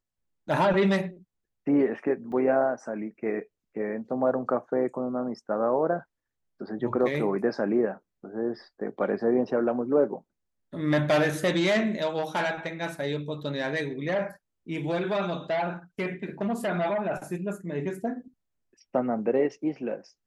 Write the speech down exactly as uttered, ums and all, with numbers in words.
Ajá, dime. Sí, es que voy a salir, que, que deben tomar un café con una amistad ahora, entonces yo Ok. creo que voy de salida. Entonces, ¿te parece bien si hablamos luego? Me parece bien. eh, Ojalá tengas ahí oportunidad de googlear. Y vuelvo a anotar, ¿qué, cómo se llamaban las islas que me dijiste? San Andrés Islas.